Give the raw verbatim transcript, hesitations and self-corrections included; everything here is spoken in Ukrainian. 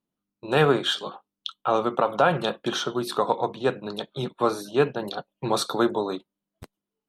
Не вийшло. Але виправдання більшовицького об'єднання і возз'єднання Москви були.